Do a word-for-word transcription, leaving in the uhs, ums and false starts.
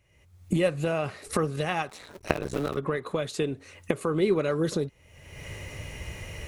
Yeah, the for that, that is another great question. And for me, what I recently